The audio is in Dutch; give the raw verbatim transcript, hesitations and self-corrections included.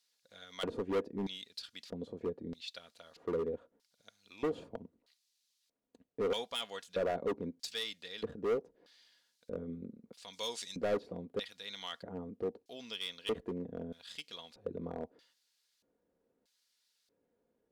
Uh, maar de Sovjet-Unie, het gebied van de Sovjet-Unie staat daar volledig uh, los van. Europa wordt daarbij ook in twee delen gedeeld. Um, van boven in Duitsland tegen Denemarken aan tot onderin richting uh, Griekenland helemaal.